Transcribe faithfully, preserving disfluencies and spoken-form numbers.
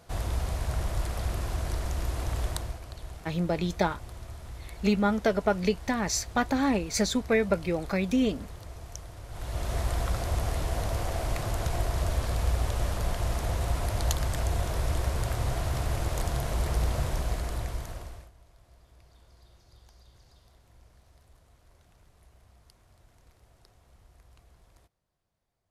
Ahimbalita, limang tagapagligtas patay sa super bagyong Karding.